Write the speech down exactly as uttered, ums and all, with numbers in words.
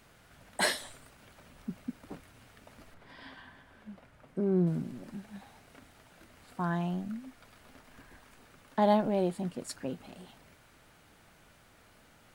Hmm. Fine. I don't really think it's creepy.